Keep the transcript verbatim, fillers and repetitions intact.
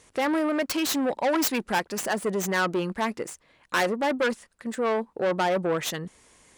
Family limitation will always be practiced as it is now being practiced, either by birth control or by abortion.